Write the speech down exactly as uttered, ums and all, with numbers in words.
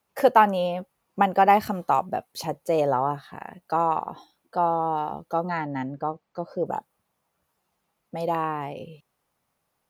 คือตอนนี้มันก็ได้คำตอบแบบชัดเจนแล้วอะค่ะ ก็ ก็ ก็งานนั้นก็ ก็คือแบบ ไม่ได้